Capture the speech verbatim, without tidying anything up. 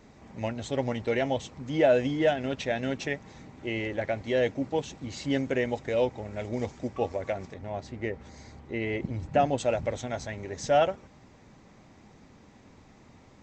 Nosotros monitoreamos día a día, noche a noche, eh, la cantidad de cupos y siempre hemos quedado con algunos cupos vacantes, ¿no? Así que eh, instamos a las personas a ingresar.